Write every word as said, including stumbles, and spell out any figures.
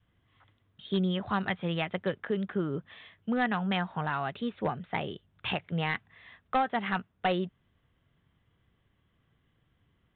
ทีนี้ความอัจฉริยะจะเกิดขึ้นคือเมื่อน้องแมวของเราอ่ะที่สวมใส่แท็กเนี้ยก็จะทำไป